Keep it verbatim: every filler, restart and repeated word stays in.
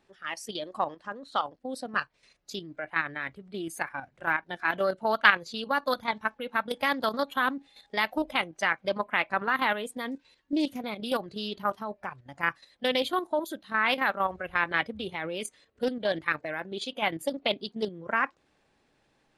หาเสียงของทั้งสองผู้สมัครชิงประธานาธิบดีสหรัฐนะคะโดยโพลต่างชี้ว่าตัวแทนพรรครีพับลิกันโดนัลด์ทรัมป์และคู่แข่งจากเดโมแครตคัมลาแฮร์ริสนั้นมีคะแนนนิยมที่เท่าๆกันนะคะโดยในช่วงโค้งสุดท้ายค่ะรองประธานาธิบดีแฮร์ริสเพิ่งเดินทางไปรัฐมิชิแกนซึ่งเป็นอีกหนึ่งรัฐ